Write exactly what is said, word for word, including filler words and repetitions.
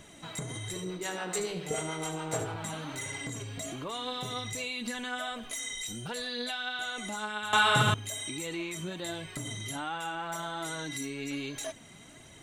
Gopi Jana Vallabha Girivara Dhaji